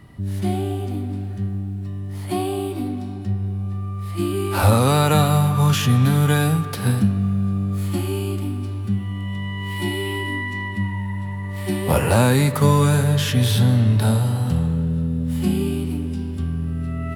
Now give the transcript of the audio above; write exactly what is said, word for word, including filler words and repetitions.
harabos이 누래대 왈라이코에 씻은다